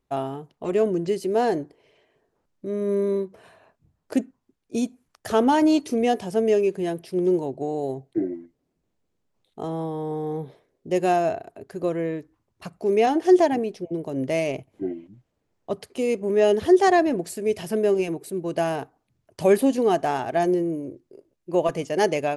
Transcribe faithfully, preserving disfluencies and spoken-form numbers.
아, 어려운 문제지만, 음, 그, 이, 가만히 두면 다섯 명이 그냥 죽는 거고, 음, 어, 내가 그거를 바꾸면 한 사람이 죽는 건데, 음, 어떻게 보면 한 사람의 목숨이 다섯 명의 목숨보다 덜 소중하다라는 거가 되잖아. 내가